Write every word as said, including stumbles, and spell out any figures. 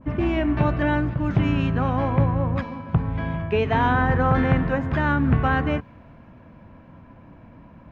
Tiempo transcurrido quedaron en tu estampa de